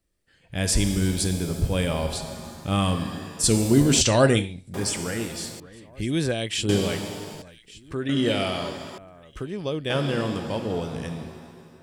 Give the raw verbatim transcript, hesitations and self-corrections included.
as he moves into the playoffs. Um, so when we were starting this race, he was actually like pretty uh, pretty low down there on the bubble, and, and